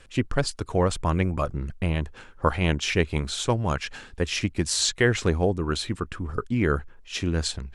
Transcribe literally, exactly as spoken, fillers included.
She pressed the corresponding button, and, her hand shaking so much that she could scarcely hold the receiver to her ear, she listened.